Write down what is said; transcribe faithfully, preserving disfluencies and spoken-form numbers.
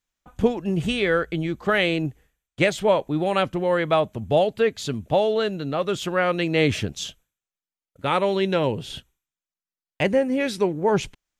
Putin here in Ukraine, guess what? We won't have to worry about the Baltics and Poland and other surrounding nations. God only knows. And then here's the worst